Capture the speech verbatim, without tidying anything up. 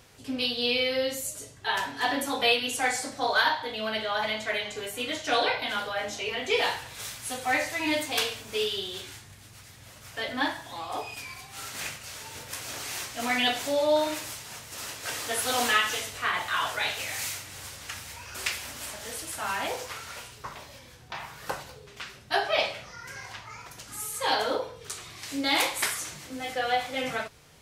It can be used um, up until baby starts to pull up. Then you want to go ahead and turn it into a seated stroller, and I'll go ahead and show you how to do that. So first we're going to take the foot muff off, and we're going to pull this little mattress pad out right here. Set this aside. Okay, so next I'm going to go ahead and rub